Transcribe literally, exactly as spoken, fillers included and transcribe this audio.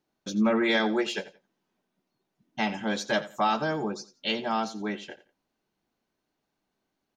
Maria Wischer, and her stepfather was Enos Wischer.